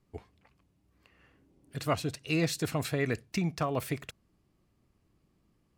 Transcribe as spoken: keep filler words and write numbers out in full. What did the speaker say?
Het was het eerste van vele tientallen victories